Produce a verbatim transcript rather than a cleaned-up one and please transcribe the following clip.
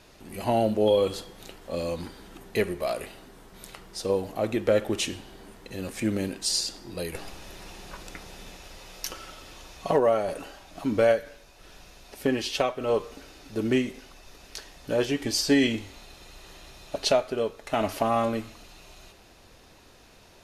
your homeboys, um, everybody. So I'll get back with you in a few minutes later. All right, I'm back. Finished chopping up the meat. And as you can see, I chopped it up kind of finely.